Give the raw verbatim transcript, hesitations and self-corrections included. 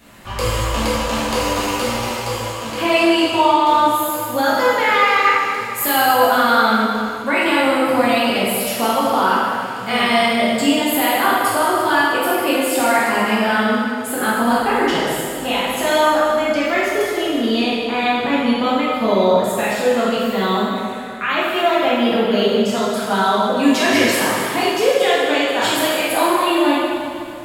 Hey meatballs, welcome back. So um, right now we're recording, it's twelve o'clock, and Dina said, oh, twelve o'clock, it's okay to start having um, some alcoholic beverages. Yeah, so the difference between me and my meatball Nicole, especially when we film, I feel like I need to wait until twelve. You judge yourself. I do judge myself. She's like, it's only like